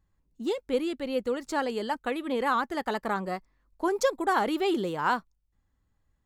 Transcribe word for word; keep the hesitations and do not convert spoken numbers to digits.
ஏன் பெரிய பெரிய தொழிற்சாலை எல்லாம் கழிவு நீரை ஆத்துல கலக்குறாங்க? கொஞ்சம் கூட அறிவே இல்லையா?